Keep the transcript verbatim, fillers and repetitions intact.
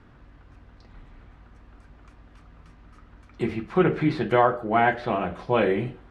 If you put a piece of dark wax on a clay,